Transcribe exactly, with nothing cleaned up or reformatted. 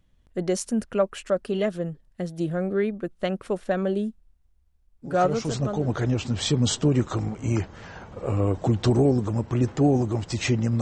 A distant clock struck eleven as the hungry but thankful family gathered upon знакомы, конечно, всем историкам и культурологам и политологам в течение